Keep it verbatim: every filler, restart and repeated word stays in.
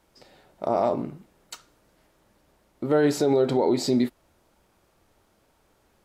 Um, very similar to what we've seen before.